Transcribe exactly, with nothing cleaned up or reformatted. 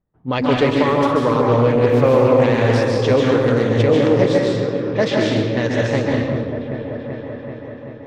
Michael J. Fox, Willem Dafoe as Joker, and Joe Pesci as the Penguin.